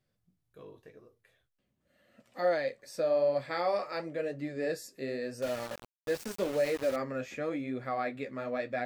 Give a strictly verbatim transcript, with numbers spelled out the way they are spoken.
go take a look. All right, so how I'm going to do this is, uh, this is the way that I'm going to show you how I get my white background.